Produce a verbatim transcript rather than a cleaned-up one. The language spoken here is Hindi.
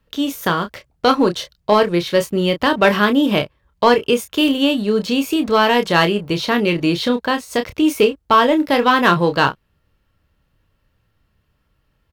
की साख, पहुँच और विश्वसनीयता बढ़ानी है और इसके लिए यू जी सी द्वारा जारी दिशा निर्देशों का सख्ती से पालन करवाना होगा।